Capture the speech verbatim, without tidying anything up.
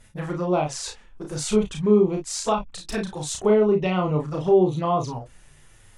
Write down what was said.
Nevertheless, with a swift move, it slapped a tentacle squarely down over the hole's nozzle.